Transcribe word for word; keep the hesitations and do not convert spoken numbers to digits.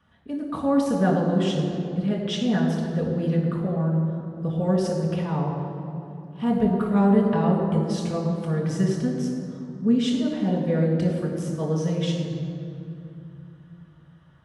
In the course of evolution, it had chanced that wheat and corn, the horse and the cow, had been crowded out in the struggle for existence, we should have had a very different civilization.